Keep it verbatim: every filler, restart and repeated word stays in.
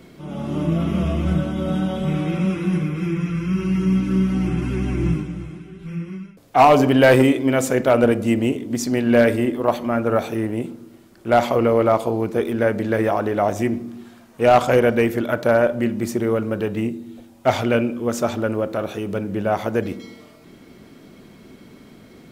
أعوذ بالله من الشيطان الرجيم بسم الله الرحمن الرحيم لا حول ولا قوة إلا بالله العلي العظيم يا خير ضيف الأتى بالبشر والمدد أهلا وسهلا وترحيبا بلا حدد